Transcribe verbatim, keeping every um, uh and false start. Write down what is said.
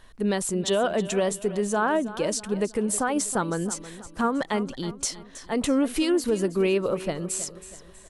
The messenger addressed the desired guest with the concise summons, "Come and eat," and to refuse was a grave offense.